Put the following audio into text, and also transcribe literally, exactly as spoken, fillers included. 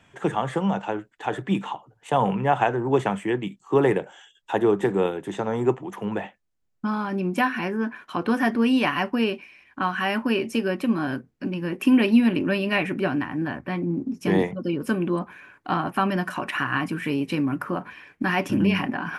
特长生啊，它它是必考的。像我们家孩子如果想学理科类的，他就这个就相当于一个补充呗。啊，你们家孩子好多才多艺啊，还会啊，还会这个这么那个，听着音乐理论应该也是比较难的，但你像你说对，的有这么多呃方面的考察，就是这门课，那还挺厉害嗯。的。